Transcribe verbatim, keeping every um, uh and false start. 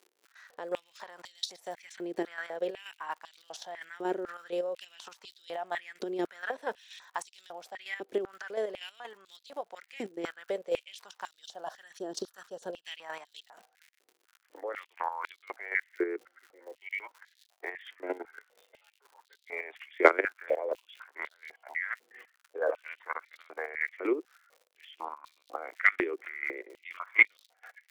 al nuevo gerente de asistencia sanitaria de Ávila, a Carlos Navarro Rodrigo, que va a sustituir a María Antonia Pedraza. Así que me gustaría preguntarle, delegado, el motivo, por qué de repente estos cambios en la gerencia de asistencia sanitaria de Ávila. Bueno, como yo creo que es eh, el motivo es una exclusivamente a la Consejería de Sanidad y a la Gerencia Regional de Salud. Es un uh, cambio que imagino